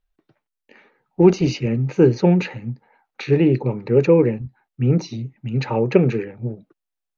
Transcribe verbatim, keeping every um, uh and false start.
巫继贤，字宗臣，直隶广德州人，民籍，明朝政治人物。